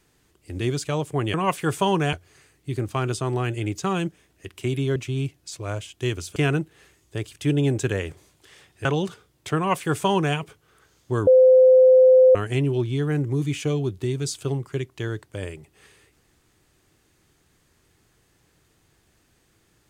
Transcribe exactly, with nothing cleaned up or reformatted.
in Davis, California. And off your phone app, you can find us online anytime at K D R G slash Davisville. Cannon, thank you for tuning in today. Settled, turn off your phone app. We're our annual year-end movie show with Davis film critic Derek Bang.